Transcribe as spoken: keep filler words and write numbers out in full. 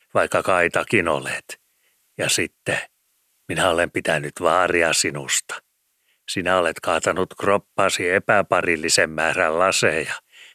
vaikka kaitakin olet. Ja sitten, minä olen pitänyt vaaria sinusta. Sinä olet kaatanut kroppasi epäparillisen määrän laseja,